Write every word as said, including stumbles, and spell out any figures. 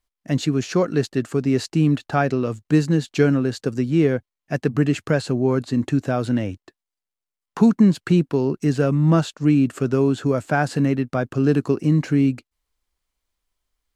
and she was shortlisted for the esteemed title of Business Journalist of the Year at the British Press Awards in two thousand eight. Putin's People is a must-read for those who are fascinated by political intrigue